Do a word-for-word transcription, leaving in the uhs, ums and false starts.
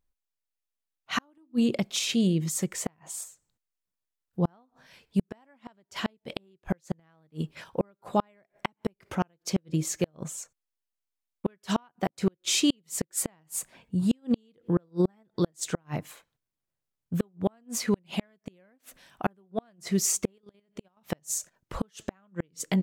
How do we achieve success? Well, you better have a type A personality or acquire epic productivity skills. We're taught that to achieve success, you need relentless drive. The ones who inherit the earth are the ones who stay late at the office, push boundaries, and